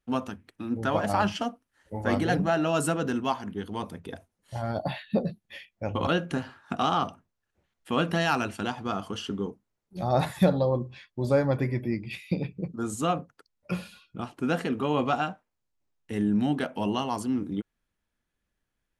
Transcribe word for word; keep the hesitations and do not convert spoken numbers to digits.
يخبطك انت واقف على وبقى الشط، فيجي لك وبعدين بقى اللي هو زبد البحر بيخبطك يعني. آه، يلا. فقلت اه فقلت هي على الفلاح بقى اخش جوه. آه، يلا والله، وزي ما تيجي تيجي. بالظبط. رحت داخل جوه بقى، الموجة والله العظيم اليوم